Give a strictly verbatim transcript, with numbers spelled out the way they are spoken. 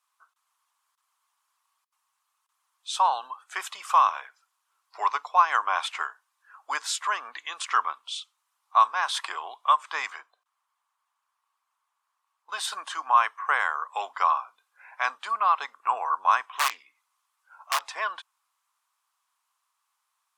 Psalm fifty-five, for the choir master, with stringed instruments, a maskil of David. Listen to my prayer, O God, and do not ignore my plea. Attend